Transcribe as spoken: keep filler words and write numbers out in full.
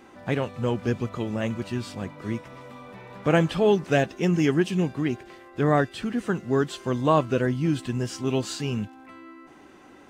I don't know biblical languages like Greek, but I'm told that in the original Greek, there are two different words for love that are used in this little scene.